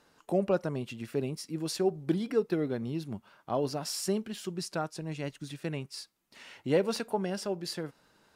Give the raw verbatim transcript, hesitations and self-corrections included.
completamente diferentes e você obriga o teu organismo a usar sempre substratos energéticos diferentes. E aí você começa a observar